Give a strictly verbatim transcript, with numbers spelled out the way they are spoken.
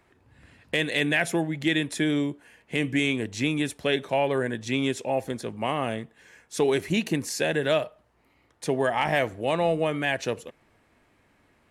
And and that's where we get into him being a genius play caller and a genius offensive mind. So if he can set it up to where I have one-on-one matchups